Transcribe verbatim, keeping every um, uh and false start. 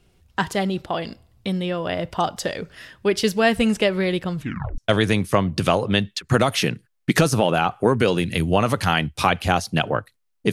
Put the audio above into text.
at any point in the O A part two, which is where things get really confusing. Everything from development to production. Because of all that, we're building a one-of-a-kind podcast network. If